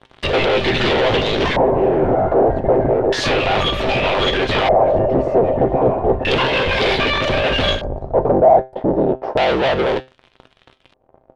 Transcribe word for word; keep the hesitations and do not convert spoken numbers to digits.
Welcome back to the Trilateral